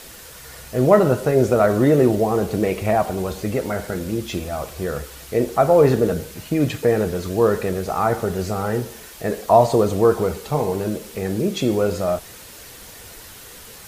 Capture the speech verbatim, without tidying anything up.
And one of the things that I really wanted to make happen was to get my friend Michi out here. And I've always been a huge fan of his work and his eye for design, and also his work with tone. And, and Michi was uh,